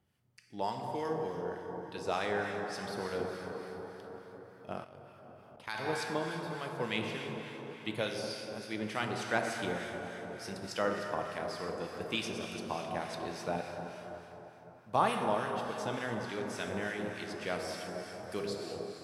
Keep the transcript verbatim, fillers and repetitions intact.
long for or desire some sort of uh, catalyst moment in my formation, because as we've been trying to stress here since we started this podcast, sort of the, the thesis of this podcast is that by and large, what seminarians do at seminary is just go to school.